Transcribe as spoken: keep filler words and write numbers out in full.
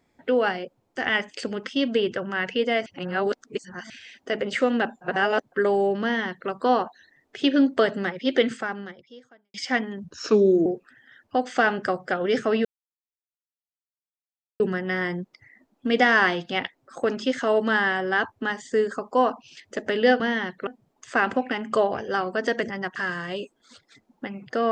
ด้วยแต่อาจสมมติพี่บีดออกมาพี่ได้แสงอาวุธนะคะแต่เป็นช่วงแบบบาลัโลมากแล้วก็พี่เพิ่งเปิดใหม่พี่เป็นฟาร์มใหม่พี่คอนเนคชั่นสู่พวกฟาร์มเก่าๆที่เขาอยู่อยู่มานานไม่ได้เงี้ยคนที่เขามารับมาซื้อเขาก็จะไปเลือกมากแล้วฟาร์มพวกนั้นก่อนเราก็จะเป็นอันดับท้ายมันก็